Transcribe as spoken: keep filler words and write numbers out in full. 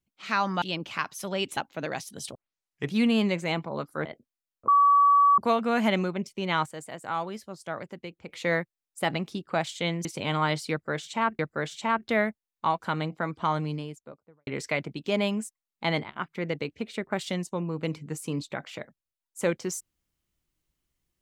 how much he encapsulates up for the rest of the story. If you need an example of it, we'll go ahead and move into the analysis. As always, we'll start with the big picture, seven key questions to analyze your first chapter, your first chapter, all coming from Paula Munet's book, The Writer's Guide to Beginnings. And then after the big picture questions, we'll move into the scene structure. So to